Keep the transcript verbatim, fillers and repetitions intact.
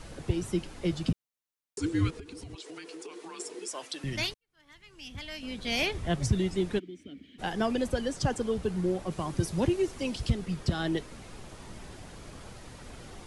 basic education. Thank you so much for making time for us this afternoon. Thank you for having me. Hello, U J. Absolutely incredible stuff. Uh, now, Minister, let's chat a little bit more about this. What do you think can be done